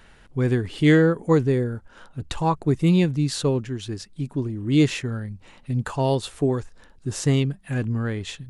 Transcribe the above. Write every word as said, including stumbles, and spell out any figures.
Whether here or there, a talk with any of these soldiers is equally reassuring and calls forth the same admiration.